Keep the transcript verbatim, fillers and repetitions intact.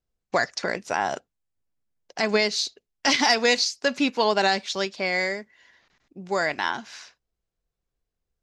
work towards that. I wish I wish the people that actually care were enough.